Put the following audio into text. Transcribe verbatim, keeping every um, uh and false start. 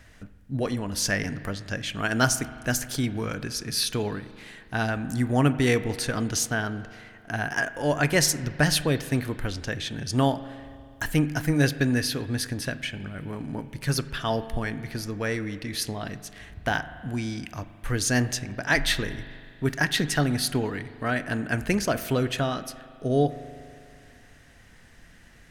what you want to say in the presentation, right? And that's the that's the key word is, is story. Um, you want to be able to understand, uh, or I guess the best way to think of a presentation is not. I think I think there's been this sort of misconception, right? When, when, because of PowerPoint, because of the way we do slides, that we are presenting, but actually we're actually telling a story, right? And and things like flowcharts or